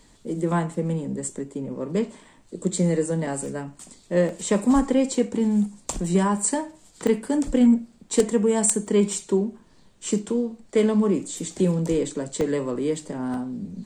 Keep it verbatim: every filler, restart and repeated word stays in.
E Divine Feminin, despre tine vorbești, cu cine rezonează, da. Și acum trece prin viață, trecând prin ce trebuia să treci tu și tu te-ai lămurit și știi unde ești, la ce level ești a